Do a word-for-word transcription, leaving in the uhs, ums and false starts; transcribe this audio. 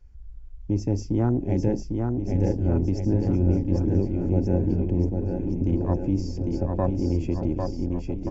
Missus Yang added, Young added her business unit will look further into the office support initiatives.